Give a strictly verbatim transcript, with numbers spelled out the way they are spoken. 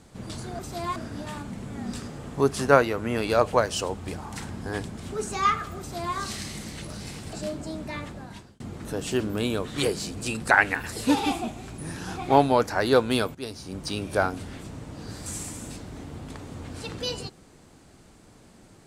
我想要不要？不知道有没有妖怪手表？嗯。我想要，我想要变形金刚的。可是没有变形金刚啊！摸摸台又没有变形金刚。